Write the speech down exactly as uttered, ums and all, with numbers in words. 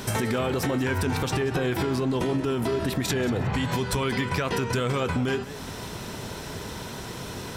Egal, dass man die Hälfte nicht versteht, ey, für so eine Runde würd ich mich schämen. Beat, wo toll gecuttet, der hört mit.